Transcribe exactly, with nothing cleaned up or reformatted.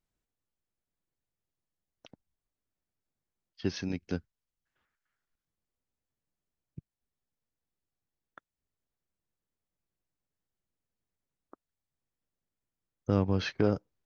Kesinlikle. Daha başka